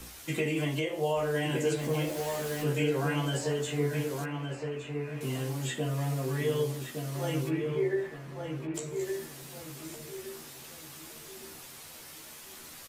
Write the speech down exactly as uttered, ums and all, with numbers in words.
You could even get water in at this point. Would be around this edge here. Be around this edge here. Yeah, we're just gonna run the reel. We're just gonna run the reel here. Lay here.